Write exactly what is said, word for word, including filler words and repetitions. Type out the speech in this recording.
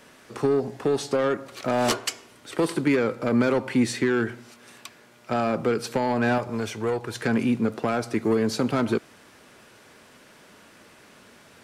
Pull, pull start. Uh, supposed to be a, a metal piece here, uh, but it's fallen out and this rope is kind of eating the plastic away, and sometimes it